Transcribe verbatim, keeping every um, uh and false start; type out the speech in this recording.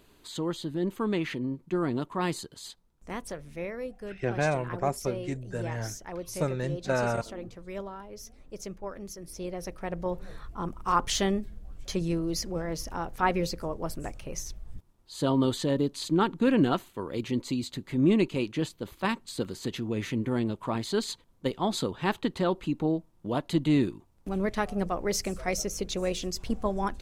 source of information during a crisis. That's a very good question. I would say yes. I would say that the agencies are starting to realize its importance and see it as a credible um, option to use, whereas uh, five years ago it wasn't that case. Selmo said it's not good enough for agencies to communicate just the facts of a situation during a crisis. They also have to tell people what to do. When we're talking about risk and crisis situations, people want